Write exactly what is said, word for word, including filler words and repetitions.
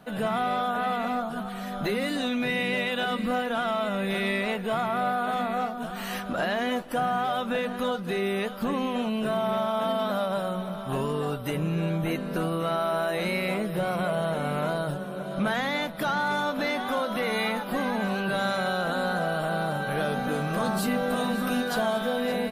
दिल मेरा भराएगा, मैं काबे को देखूंगा, वो दिन भी तो आएगा, मैं काबे को देखूंगा, रब मुझको खिंचा गए।